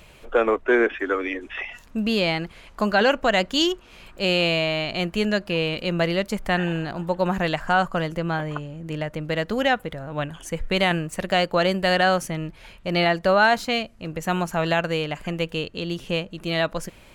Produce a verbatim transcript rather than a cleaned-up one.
Están ustedes y la audiencia. Bien, con calor por aquí, eh, entiendo que en Bariloche están un poco más relajados con el tema de, de la temperatura, pero bueno, se esperan cerca de cuarenta grados en, en el Alto Valle. Empezamos a hablar de la gente que elige y tiene la posibilidad